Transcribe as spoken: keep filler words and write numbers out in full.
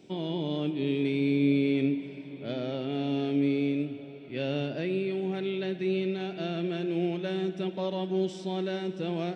الضالين آمين. يا أيها الذين آمنوا لا تقربوا الصلاة